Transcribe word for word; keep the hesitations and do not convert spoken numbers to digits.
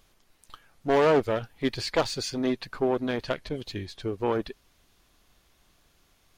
Moreover, he discusses the need to coordinate activities to avoid